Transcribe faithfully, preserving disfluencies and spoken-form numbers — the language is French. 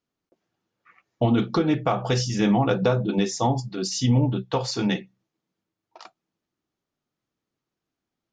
On ne connaît pas précisément la date de naissance de Simon de Torcenay.